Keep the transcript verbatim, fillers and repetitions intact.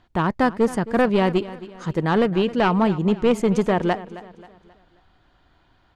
தாத்தாக்கு சக்கரை வியாதி, அதனால வீட்ல அம்மா இனிப்பே செஞ்சு தரல.